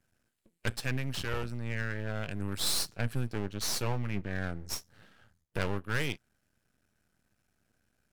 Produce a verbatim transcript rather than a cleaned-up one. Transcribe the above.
attending shows in the area, and there were, I feel like there were just so many bands that were great.